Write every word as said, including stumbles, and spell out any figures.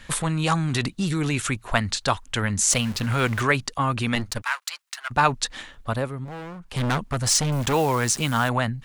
when young did eagerly frequent doctor and saint, and heard great argument about it and about, but evermore came out by the same door as in I went.